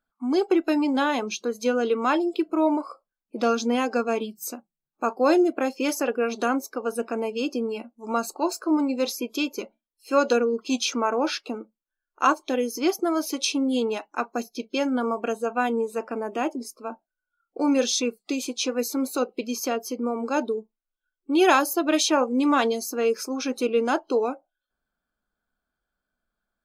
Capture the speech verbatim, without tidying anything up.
Мы припоминаем, что сделали маленький промах и должны оговориться. Покойный профессор гражданского законоведения в Московском университете Федор Лукич Морошкин, автор известного сочинения о постепенном образовании законодательства, умерший в тысяча восемьсот пятьдесят седьмом году, не раз обращал внимание своих слушателей на то,